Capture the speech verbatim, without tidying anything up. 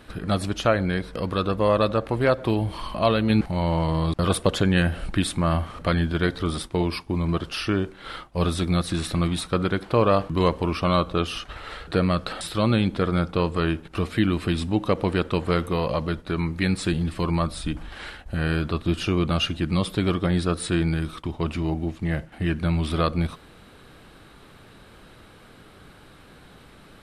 nadzwyczajnych obradowała Rada Powiatu, ale o rozpatrzenie pisma pani dyrektor zespołu szkół numer trzy o rezygnacji ze stanowiska dyrektora. Była poruszana też temat strony internetowej, profilu Facebooka powiatowego, aby tym więcej informacji dotyczyły naszych jednostek organizacyjnych. Tu chodziło głównie jednemu z radnych